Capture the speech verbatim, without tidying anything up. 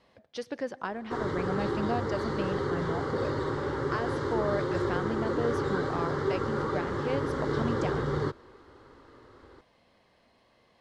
Just because I don't have a ring on my finger doesn't mean I'm not good. As for your family members who are begging for grandkids or coming down